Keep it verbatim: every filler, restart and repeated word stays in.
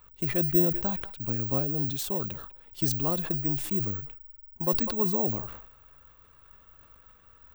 He had been attacked by a violent disorder. His blood had been fevered, but it was over.